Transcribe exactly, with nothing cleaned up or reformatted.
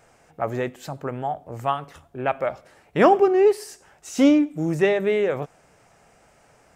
bah, vous allez tout simplement vaincre la peur. Et en bonus, si vous avez